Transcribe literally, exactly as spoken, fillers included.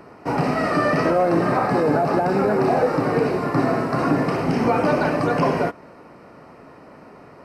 Però in Laplandia guarda questa cosa.